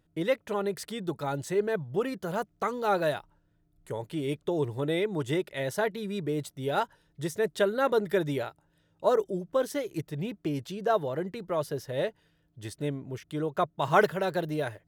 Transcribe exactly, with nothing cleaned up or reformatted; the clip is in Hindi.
इलेक्ट्रॉनिक्स की दुकान से मैं बुरी तरह तंग आ गया क्योंकि एक तो उन्होंने मुझे एक ऐसा टीवी बेच दिया जिसने चलना बंद कर दिया और ऊपर से इतनी पेचीदा वारंटी प्रोसेस है जिसने मुश्किलों का पहाड़ खड़ा कर दिया है।